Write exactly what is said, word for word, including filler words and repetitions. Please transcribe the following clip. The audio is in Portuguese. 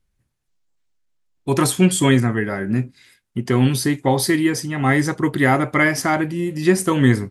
outras funções, na verdade, né? Então, eu não sei qual seria assim a mais apropriada para essa área de, de gestão mesmo.